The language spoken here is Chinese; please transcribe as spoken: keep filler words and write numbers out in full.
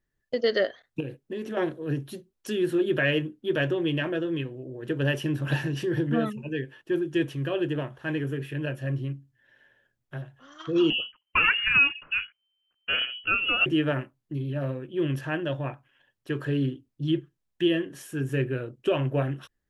对对对。对，那个地方我至至于说一百一百多米、两百多米，我我就不太清楚了，因为没有查嗯。这个，就是就挺高的地方，它那个是个旋转餐厅，哎，所以地方你要用餐的话，就可以一边是这个壮观。